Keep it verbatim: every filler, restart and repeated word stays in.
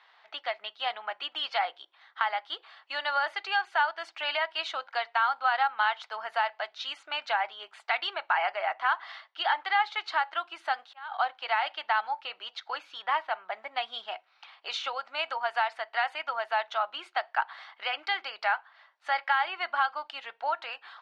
करने की अनुमति दी जाएगी। हालांकि यूनिवर्सिटी ऑफ साउथ ऑस्ट्रेलिया के शोधकर्ताओं द्वारा मार्च दो हज़ार पच्चीस में जारी एक स्टडी में पाया गया था कि अंतर्राष्ट्रीय छात्रों की संख्या और किराए के दामों के बीच कोई सीधा संबंध नहीं है। इस शोध में दो हज़ार सत्रह से दो हज़ार चौबीस तक का रेंटल डेटा, सरकारी विभागों की रिपोर्टें